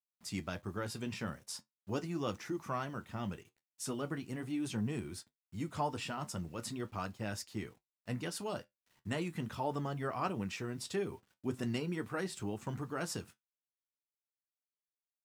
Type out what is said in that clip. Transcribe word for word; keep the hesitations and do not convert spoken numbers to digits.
To you by Progressive Insurance. Whether you love true crime or comedy, celebrity interviews or news, you call the shots on what's in your podcast queue. And guess what? Now you can call them on your auto insurance too with the Name Your Price tool from Progressive.